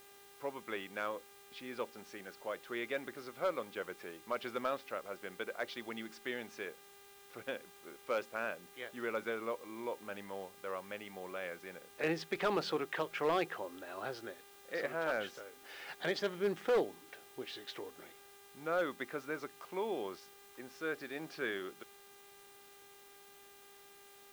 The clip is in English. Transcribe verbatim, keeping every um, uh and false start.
probably now she is often seen as quite twee again because of her longevity, much as the Mousetrap has been. But actually, when you experience it firsthand, yeah. you realise there are a lot, a lot, many more. There are many more layers in it. And it's become a sort of cultural icon now, hasn't it? It has. And it's never been filmed, which is extraordinary. No, because there's a clause inserted into the